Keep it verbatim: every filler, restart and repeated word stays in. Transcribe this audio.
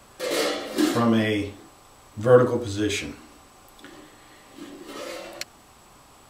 from a vertical position.